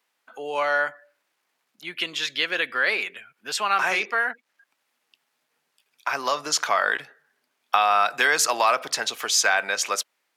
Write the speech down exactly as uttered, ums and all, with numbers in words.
or you can just give it a grade. This one on I, paper. I love this card. Uh, there is a lot of potential for sadness. Let's